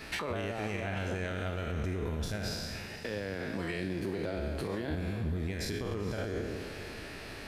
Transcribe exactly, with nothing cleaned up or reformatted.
Hola. Ya tenía ganas de hablar contigo, ¿cómo estás? Eh, muy bien, ¿y tú qué tal? ¿Todo bien? Mm, muy bien, estoy por preguntarte.